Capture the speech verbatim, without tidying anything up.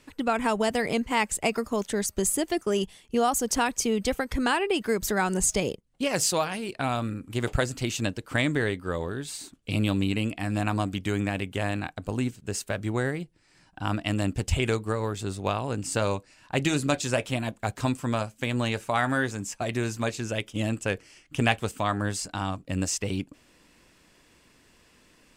About how weather impacts agriculture specifically. You also talked to different commodity groups around the state. Yeah, so I um, gave a presentation at the Cranberry Growers annual meeting, and then I'm going to be doing that again, I believe, this February, um, and then potato growers as well. And so I do as much as I can. I, I come from a family of farmers, and so I do as much as I can to connect with farmers uh, in the state.